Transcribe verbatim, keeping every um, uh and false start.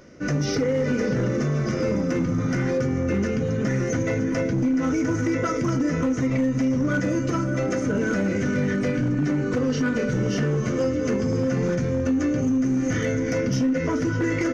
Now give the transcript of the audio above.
Il m'arrive aussi parfois de penser que vivre loin de toi serait mon cauchemar de toujours. Je ne pense plus que